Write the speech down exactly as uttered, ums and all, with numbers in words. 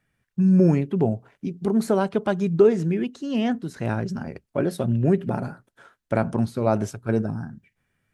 Muito bom. E por um celular que eu paguei dois mil e quinhentos reais na época. Olha só, muito barato para um celular dessa qualidade.